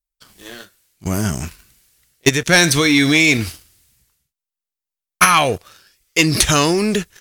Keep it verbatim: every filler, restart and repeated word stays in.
Yeah. Wow. It depends what you mean. Ow. Intoned?